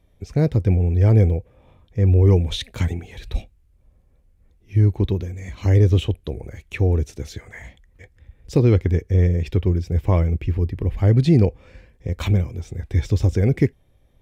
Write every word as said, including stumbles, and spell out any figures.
ですかね、建物の屋根の模様もしっかり見えるということでね、ハイレゾショットもね、強烈ですよね。さあ、というわけで、えー、一通りですね、ファーウェイの ピーフォーティー プロ ファイブジー の、えー、カメラをですね、テスト撮影の結